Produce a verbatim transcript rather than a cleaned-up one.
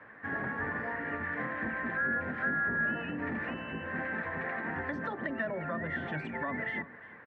I still think that old rubbish is just rubbish.